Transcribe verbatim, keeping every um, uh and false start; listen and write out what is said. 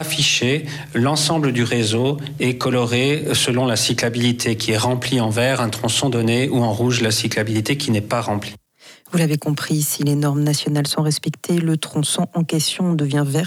afficher l'ensemble du réseau et colorer selon la cyclabilité qui est remplie en vert un tronçon donné ou en rouge la cyclabilité qui n'est pas remplie. Vous l'avez compris, si les normes nationales sont respectées, le tronçon en question devient vert